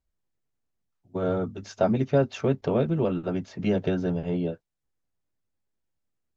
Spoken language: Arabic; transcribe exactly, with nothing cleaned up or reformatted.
وبتستعملي فيها شوية توابل ولا بتسيبيها كده زي ما هي؟